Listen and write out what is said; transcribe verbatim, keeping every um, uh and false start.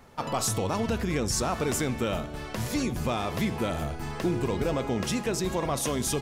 A Pastoral da Criança apresenta Viva a Vida, um programa com dicas e informações sobre